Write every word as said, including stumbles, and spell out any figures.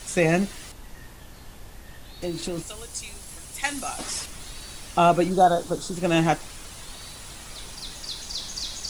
in, and she'll sell it to you for ten bucks. Uh, but you gotta, but she's gonna have